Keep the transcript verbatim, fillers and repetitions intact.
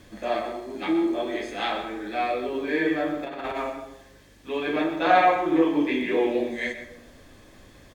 Lo levantamos, lo levantamos, lo cotillón.